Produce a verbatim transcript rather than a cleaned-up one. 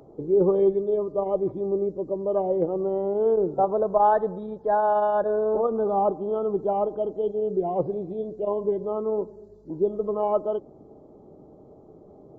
ਜੇ ਹੋਏ ਜਿਨੇ ਅਵਤਾਰ ਰਿਸ਼ੀ ਮੁਨੀ ਪਕੰਬਰ ਆਏ ਹਨ ਕਬਲ ਬਾਜ ਵਿਚਾਰ ਉਹ ਨਗਾਰਤੀਆਂ ਨੂੰ ਵਿਚਾਰ ਕਰਕੇ ਜਿਵੇਂ ਬਿਆਸ ਰਿਸ਼ੀ ਚੌਂ ਵੇਦਾਂ ਨੂੰ ਜਿਲਦ ਬਣਾ ਕਰ